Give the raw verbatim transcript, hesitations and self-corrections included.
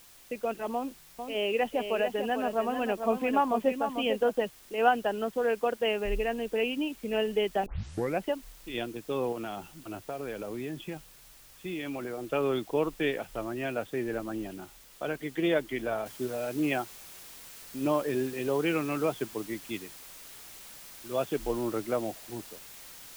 Estoy con Ramón. Eh, gracias eh, por gracias atendernos, por Ramón. Bueno, Ramón, confirmamos, confirmamos esto, sí, entonces levantan no solo el corte de Belgrano y Pellegrini, sino el de Población. Sí, ante todo, buenas, buenas tardes a la audiencia. Sí, hemos levantado el corte hasta mañana a las seis de la mañana, para que crea que la ciudadanía, no, el, el obrero no lo hace porque quiere, lo hace por un reclamo justo.